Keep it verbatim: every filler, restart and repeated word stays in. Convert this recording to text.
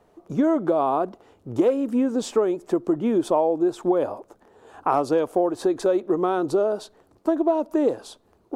your God gave you the strength to produce all this wealth. Isaiah forty-six eight reminds us, think about this.